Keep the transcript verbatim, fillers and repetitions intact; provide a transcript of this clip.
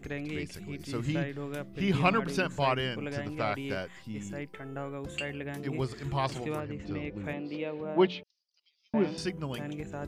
basically. So he he one hundred percent bought in to the fact that he it was impossible for him to lose, which he was signaling